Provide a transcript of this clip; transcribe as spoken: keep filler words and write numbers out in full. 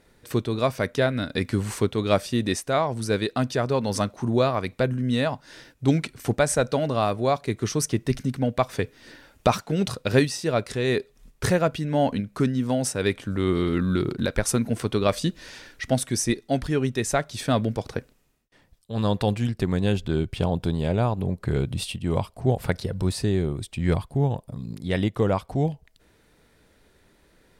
photographe à Cannes et que vous photographiez des stars, vous avez un quart d'heure dans un couloir avec pas de lumière, donc faut pas s'attendre à avoir quelque chose qui est techniquement parfait. Par contre, réussir à créer très rapidement une connivence avec le, le, la personne qu'on photographie, je pense que c'est en priorité ça qui fait un bon portrait. On a entendu le témoignage de Pierre-Anthony Allard, donc euh, du studio Harcourt, enfin qui a bossé euh, au studio Harcourt. Il y a l'école Harcourt.